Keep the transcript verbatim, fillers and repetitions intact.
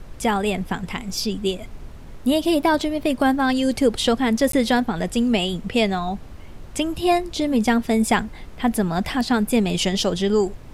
教练访谈系列。你也可以到 Jimmy Fake 官方 YouTube 收看这次专访的精美影片哦。今天 Jimmy 将分享他怎么踏上健美选手之路，